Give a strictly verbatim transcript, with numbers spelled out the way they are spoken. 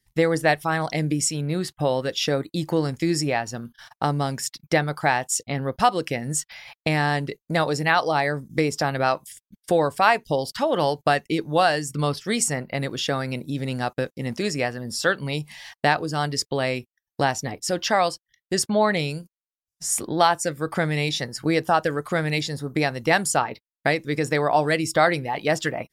There was that final N B C News poll that showed equal enthusiasm amongst Democrats and Republicans. And now it was an outlier based on about four or five polls total, but it was the most recent, and it was showing an evening up in enthusiasm. And certainly that was on display last night. So, Charles, this morning, lots of recriminations. We had thought the recriminations would be on the Dem side, right? Because they were already starting that yesterday.